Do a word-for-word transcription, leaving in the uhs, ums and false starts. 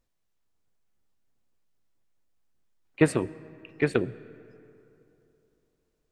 كسبوا كسبوا.